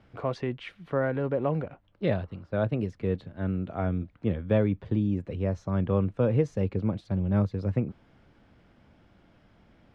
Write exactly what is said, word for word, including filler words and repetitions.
Cottage for a little bit longer. Yeah, I think so. I think it's good, and I'm, you know, very pleased that he has signed on for his sake as much as anyone else's. I think